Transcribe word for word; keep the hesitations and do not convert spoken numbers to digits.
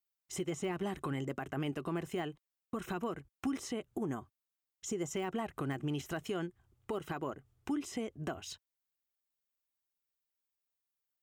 Si desea hablar con el departamento comercial, por favor, pulse uno. Si desea hablar con administración, por favor, pulse dos.